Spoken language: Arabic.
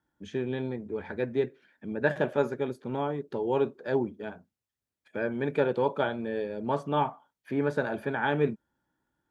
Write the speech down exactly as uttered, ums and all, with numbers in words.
machine learning والحاجات ديّة أمّا دخّل فيها الذكاء الاصطناعي اتطوّرت أوي يعني، فاهم؟ مين كان يتوقع إن مصنع فيه مثلًا ألفين عامل